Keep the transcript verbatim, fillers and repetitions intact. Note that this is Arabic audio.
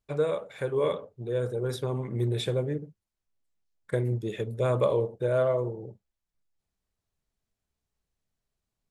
واحدة حلوة اللي هي تقريبا اسمها منة شلبي، كان بيحبها بقى وبتاع و...